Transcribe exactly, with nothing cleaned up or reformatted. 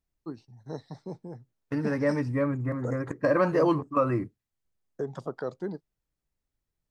أوي. الفيلم ده جامد جامد جامد جامد، كانت تقريبا دي اول بطوله ليه. انت فكرتني